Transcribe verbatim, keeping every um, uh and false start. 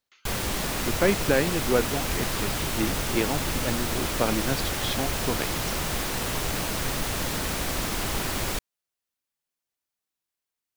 Le pipeline doit donc être vidé et rempli à nouveau par les instructions correctes.